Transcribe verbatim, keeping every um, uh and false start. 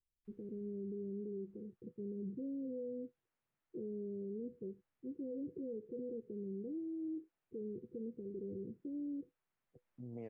Estar en el día en el que las personas lleguen, eh, no sé, no sabes qué, qué me recomendar, qué, qué me saldría mejor.